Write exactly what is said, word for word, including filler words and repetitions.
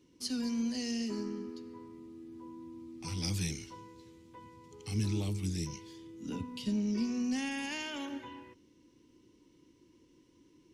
To an end. I love him. I'm in love with him. Look at me now.